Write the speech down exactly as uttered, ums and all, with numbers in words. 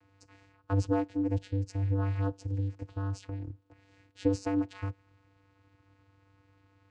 I was working with a tutor who I had to leave the classroom. She was so much happier.